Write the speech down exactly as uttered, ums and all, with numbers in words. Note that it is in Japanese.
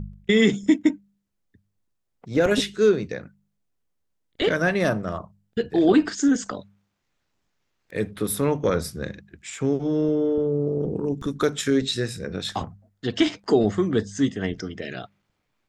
えー、よろしくみたいな。いや、え、何やんなえ、みたいな。おいくつですか？えっと、その子はですね、小ろくか中いちですね、確あ、か。じゃあ結構分別ついてないとみたいな。